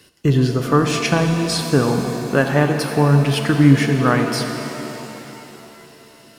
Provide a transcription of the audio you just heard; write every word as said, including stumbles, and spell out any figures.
It is the first Chinese film that had its foreign distribution rights.